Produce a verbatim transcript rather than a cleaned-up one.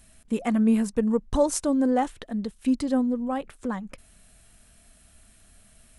The enemy has been repulsed on the left and defeated on the right flank.